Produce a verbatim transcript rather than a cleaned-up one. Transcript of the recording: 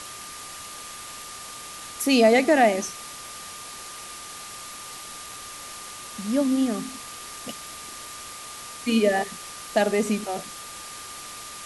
Sí, ¿allá qué hora es? Dios mío. Sí, ya, tardecito.